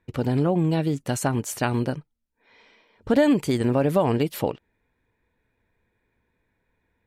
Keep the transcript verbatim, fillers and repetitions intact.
på den långa vita sandstranden. På den tiden var det vanligt folk